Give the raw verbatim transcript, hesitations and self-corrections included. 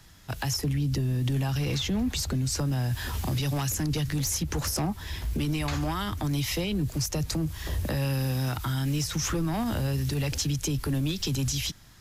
à celui de, de la région, puisque nous sommes à, environ à cinq virgule six pour cent. Mais néanmoins, en effet, nous constatons euh, un essoufflement euh, de l'activité économique et des difficultés